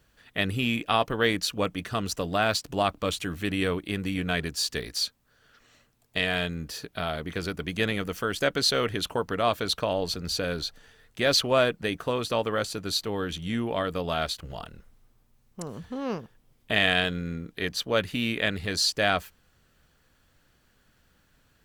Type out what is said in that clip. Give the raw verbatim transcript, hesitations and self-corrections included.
and he operates what becomes the last Blockbuster Video in the United States. And uh, because at the beginning of the first episode, his corporate office calls and says, guess what? They closed all the rest of the stores. You are the last one. Mm-hmm. And it's what he and his staff